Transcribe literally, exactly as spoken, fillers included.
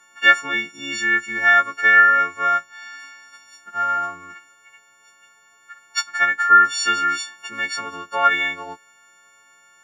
definitely easier if you have a pair of uh, um, kind of curved scissors to make some of those body angle